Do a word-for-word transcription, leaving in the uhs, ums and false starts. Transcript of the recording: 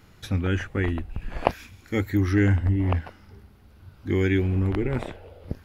дальше поедет. Как и уже и говорил много раз,